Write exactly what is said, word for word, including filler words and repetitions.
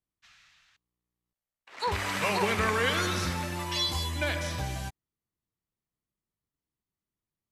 The winner is Ness.